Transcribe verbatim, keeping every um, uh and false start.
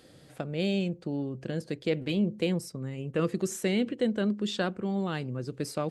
o trânsito aqui é bem intenso, né? Então eu fico sempre tentando puxar para o online, mas o pessoal